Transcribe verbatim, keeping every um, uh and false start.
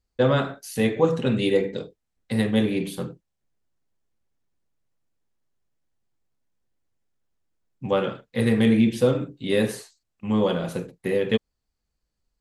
Se llama Secuestro en directo. Es de Mel Gibson. Bueno, es de Mel Gibson y es muy buena. O sea, te, te